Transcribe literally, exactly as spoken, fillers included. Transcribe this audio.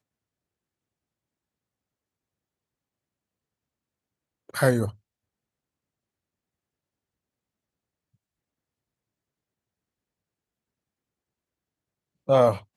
أيوه. آه.